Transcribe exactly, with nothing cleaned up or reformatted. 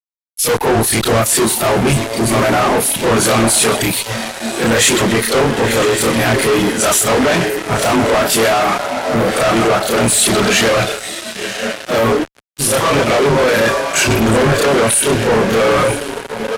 celkovú situáciu stavby, to znamená o povedzvanosti od tých vedľajších objektov, pokiaľ je to v nejakej zastavbe a tam platia pravidlá, ktoré musíte dodržiavať. Základné pravidlo je dvojmetrový odstup od